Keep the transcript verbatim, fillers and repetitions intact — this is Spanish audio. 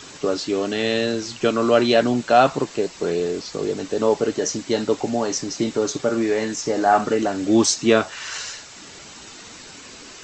situaciones yo no lo haría nunca porque pues obviamente no, pero ya sintiendo como ese instinto de supervivencia, el hambre, la angustia,